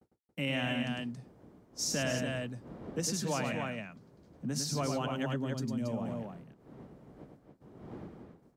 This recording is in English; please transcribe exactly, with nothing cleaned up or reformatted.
and said, this is who I am, and this is who I want everyone to know I am.